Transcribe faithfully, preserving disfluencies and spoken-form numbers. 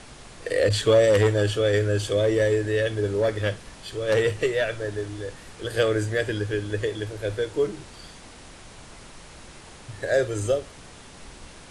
شوية هنا شوية هنا، شوية يعمل الواجهة، شوية يعمل ال- الخوارزميات اللي في ال- اللي في الخلفية كله. ايوه بالظبط.